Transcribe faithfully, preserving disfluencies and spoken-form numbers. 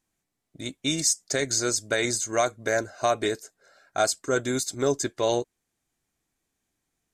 The East Texas-based rock band Hobbit has produced multiple